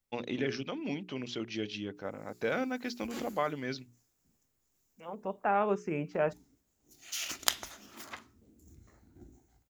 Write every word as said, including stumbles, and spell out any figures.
Ele ajuda muito no seu dia a dia, cara. Até na questão do trabalho mesmo. Não, total, assim, a gente acha